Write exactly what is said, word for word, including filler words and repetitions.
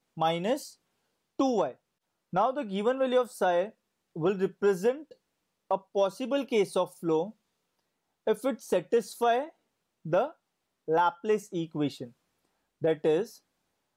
minus two y. Now the given value of psi will represent a possible case of flow if it satisfies the Laplace equation. That is,